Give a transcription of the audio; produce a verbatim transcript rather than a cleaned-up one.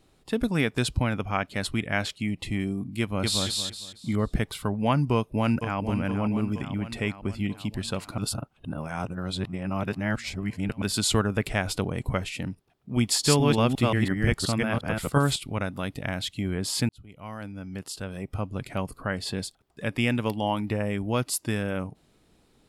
Typically at this point of the podcast, we'd ask you to give us, give us your picks for one book, one book, album, one and one movie that you would take album, with you to keep yourself calm. This is sort of the castaway question. We'd still love to hear your picks on that, but first, what I'd like to ask you is, since we are in the midst of a public health crisis, at the end of a long day, what's the